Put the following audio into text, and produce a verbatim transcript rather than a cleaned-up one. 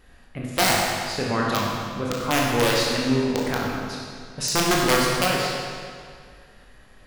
"In fact," said Mordaunt, with a calm voice and immovable countenance, "a single word suffices."